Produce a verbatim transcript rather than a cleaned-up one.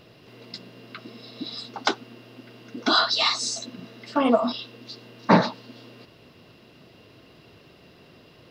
Oh, yes. Finally.